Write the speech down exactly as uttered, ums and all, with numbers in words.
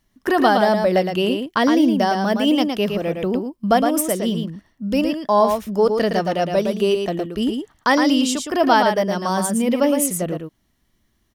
ಶುಕ್ರವಾರ ಬೆಳಗ್ಗೆ ಅಲ್ಲಿಂದ ಮದೀನಕ್ಕೆ ಹೊರಟು ಬನೂ ಸಲೀಮ್ ಬಿನ್ ಔಫ್ ಗೋತ್ರದವರ ಬಳಿಗೆ ತಲುಪಿ ಅಲ್ಲಿ ಶುಕ್ರವಾರದ ನಮಾಝ್ ನಿರ್ವಹಿಸಿದರು.